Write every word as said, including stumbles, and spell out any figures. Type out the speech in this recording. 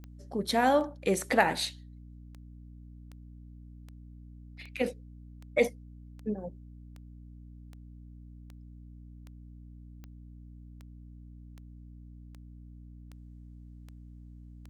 escuchado es Crash, que es, es- no,